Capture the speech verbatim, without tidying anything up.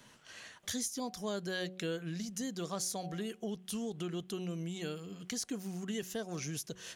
Christian Troadec, l'idée de rassembler autour de l'autonomie, euh, qu'est-ce que vous vouliez faire au juste?